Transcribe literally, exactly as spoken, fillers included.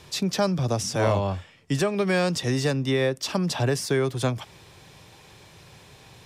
칭찬받았어요. 와. 이 정도면 제디잔디에 참 잘했어요 도장